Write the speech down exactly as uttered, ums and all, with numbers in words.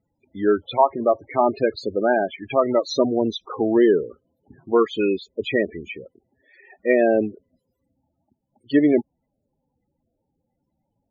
you're talking about the context of the match. You're talking about someone's career versus a championship. And giving them